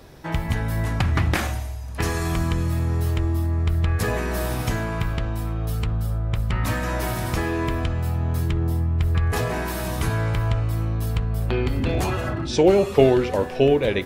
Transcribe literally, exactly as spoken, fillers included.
Soil cores are pulled at a